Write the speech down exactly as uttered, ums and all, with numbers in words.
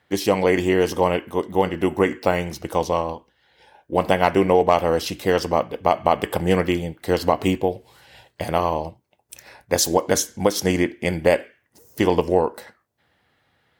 this young lady here is going to go, going to do great things because uh, one thing I do know about her is she cares about about, about the community and cares about people, and uh, that's what that's much needed in that field of work.